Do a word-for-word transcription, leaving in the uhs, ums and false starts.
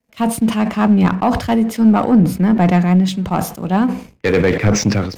Katzentag haben ja auch Tradition bei uns, ne, bei der Rheinischen Post, oder? Ja, der Weltkatzentag ist